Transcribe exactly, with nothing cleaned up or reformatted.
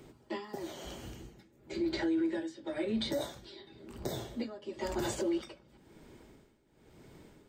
Can you tell you we got a sobriety check? Be lucky if that lasts a week.